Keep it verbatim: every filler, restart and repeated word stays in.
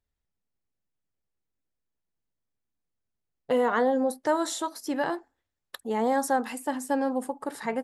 آه، على المستوى الشخصي بقى، يعني انا مثلا بحس حاسه ان انا بفكر في حاجات